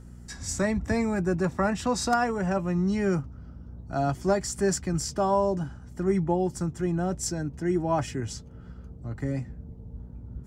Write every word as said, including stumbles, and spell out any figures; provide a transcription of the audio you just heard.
Same thing with the differential side. We have a new uh, flex disc installed, three bolts and three nuts and three washers. Okay.